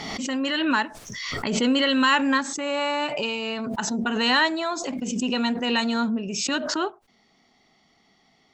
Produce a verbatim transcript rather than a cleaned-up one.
Ahí se mira el mar. Ahí se mira el mar nace eh, hace un par de años, específicamente el año dos mil dieciocho.